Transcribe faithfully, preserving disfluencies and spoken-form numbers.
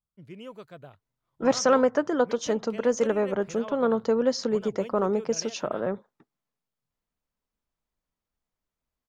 Verso la metà dell'Ottocento il Brasile aveva raggiunto una notevole solidità economica e sociale.